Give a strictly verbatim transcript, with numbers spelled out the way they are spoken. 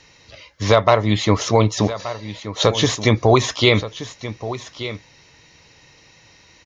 Zabarwił się w słońcu soczystym połyskiem.